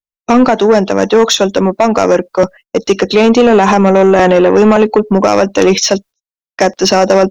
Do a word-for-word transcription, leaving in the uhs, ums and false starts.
Pangad uuendavad jooksvalt oma pangavõrku, et ikka kliendile lähemal olla ja neile võimalikult mugavalt ja lihtsalt kättesaadavalt